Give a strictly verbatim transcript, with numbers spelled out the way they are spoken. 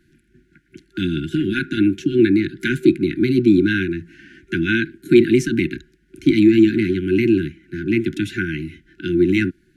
เออเขาบอกว่าตอนช่วงนั้นเนี่ยกราฟิกเนี่ยไม่ได้ดีมากนะแต่ว่าควีนอลิซาเบธอ่ะที่อายุเยอะๆเนี่ยยังมาเล่นเลยนะครับเล่นกับเจ้าชายเออวิลเลียม